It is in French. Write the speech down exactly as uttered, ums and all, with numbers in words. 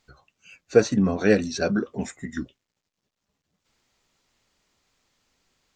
Facilement réalisable en studio.